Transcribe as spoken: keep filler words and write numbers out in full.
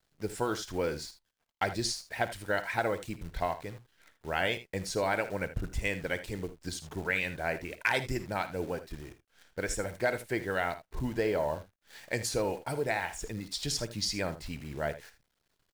the first was, I just have to figure out how do I keep him talking, right? And so I don't want to pretend that I came up with this grand idea. I did not know what to do. But I said, I've got to figure out who they are. And so I would ask, and it's just like you see on T V, right?